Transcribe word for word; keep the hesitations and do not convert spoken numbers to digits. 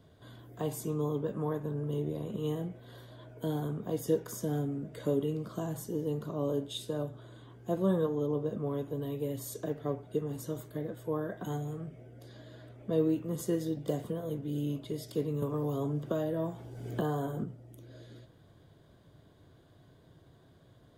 I seem a little bit more than maybe I am. Um, I took some coding classes in college, so I've learned a little bit more than I guess I probably give myself credit for. Um, my weaknesses would definitely be just getting overwhelmed by it all. Um,